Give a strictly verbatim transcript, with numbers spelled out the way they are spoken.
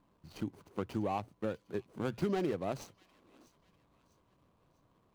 too, for too off for, for too many of us.